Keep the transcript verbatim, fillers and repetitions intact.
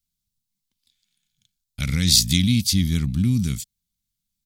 Разделите верблюдов